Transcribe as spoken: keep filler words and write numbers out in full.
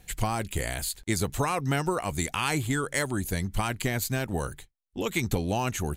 Podcast is a proud member of the I Hear Everything Podcast Network. Looking to launch or